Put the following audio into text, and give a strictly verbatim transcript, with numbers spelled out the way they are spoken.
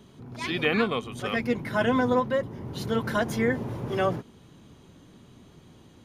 See, Daniel knows what's like up. I could cut him a little bit, just little cuts here, you know.